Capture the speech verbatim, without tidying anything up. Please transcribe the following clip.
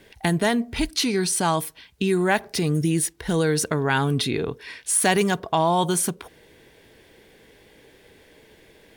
And then picture yourself erecting these pillars around you, setting up all the support